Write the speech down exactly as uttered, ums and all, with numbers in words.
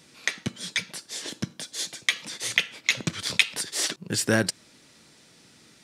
It's that